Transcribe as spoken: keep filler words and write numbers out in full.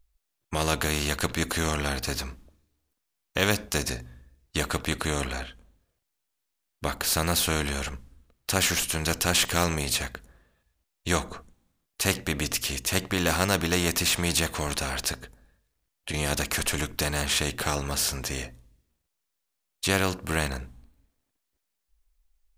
Malaga'yı yakıp yıkıyorlar dedim. Evet dedi, yakıp yıkıyorlar. Bak sana söylüyorum, taş üstünde taş kalmayacak. Yok, tek bir bitki, tek bir lahana bile yetişmeyecek orada artık. Dünyada kötülük denen şey kalmasın diye. Gerald Brennan.